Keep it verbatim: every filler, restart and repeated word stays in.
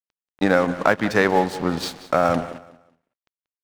you know, I P tables was um,